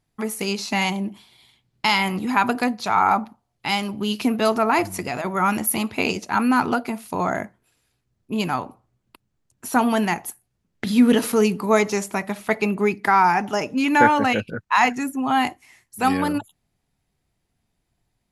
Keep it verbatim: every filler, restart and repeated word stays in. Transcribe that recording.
conversation and you have a good job and we can build a life Mm. together. We're on the same page. I'm not looking for, you know, someone that's beautifully gorgeous like a freaking Greek god. Like, you know, like I just want someone Yeah.